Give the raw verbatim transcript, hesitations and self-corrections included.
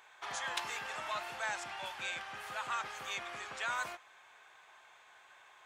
What you're thinking about the basketball game, the hockey game, because John...